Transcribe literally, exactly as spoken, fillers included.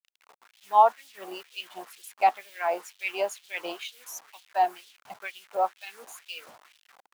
Modern relief agencies categorize various gradations of famine according to a famine scale.